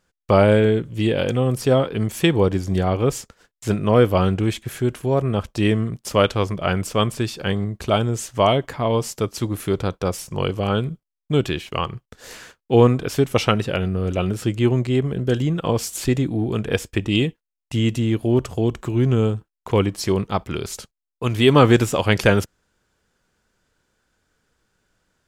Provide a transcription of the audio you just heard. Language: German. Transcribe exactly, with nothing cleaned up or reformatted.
weil wir erinnern uns ja, im Februar diesen Jahres sind Neuwahlen durchgeführt worden, nachdem zwanzig einundzwanzig ein kleines Wahlchaos dazu geführt hat, dass Neuwahlen nötig waren. Und es wird wahrscheinlich eine neue Landesregierung geben in Berlin aus C D U und S P D, die die rot-rot-grüne Koalition ablöst. Und wie immer wird es auch ein kleines